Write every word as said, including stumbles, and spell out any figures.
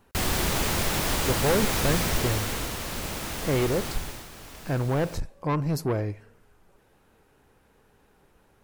The boy thanked him, ate it, and went on his way.